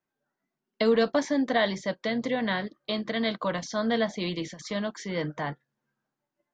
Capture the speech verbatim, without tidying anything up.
Europa central y septentrional entra en el corazón de la civilización occidental.